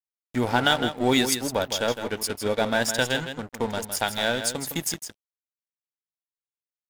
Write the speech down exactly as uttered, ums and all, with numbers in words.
Johanna Obojes-Rubatscher wurde zur Bürgermeisterin und Thomas Zangerl zum Vizepräsidenten.